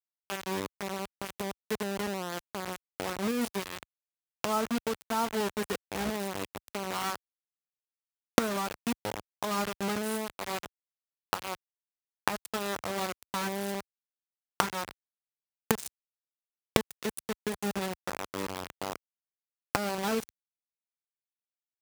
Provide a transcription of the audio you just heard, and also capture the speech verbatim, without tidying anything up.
A lot of people travel, visit family, it's a lot for a lot of people. A lot of money, a lot of uh, effort, a lot of time. Uh, it's, it's, it's a busy thing for everyone. But, um, I was